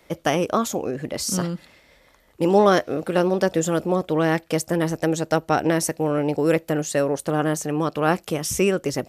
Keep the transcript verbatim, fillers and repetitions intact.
että ei asu yhdessä. Mm. Niin mulla, kyllä mun täytyy sanoa, että mua tulee äkkiä näissä tämmöisissä tapa, näissä kun olen niin kuin yrittänyt seurustella näissä, niin mua tulee äkkiä silti se